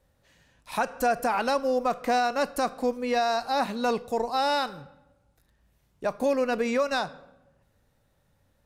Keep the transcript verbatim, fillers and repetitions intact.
حتى تعلموا مكانتكم يا أهل القرآن. يقول نبينا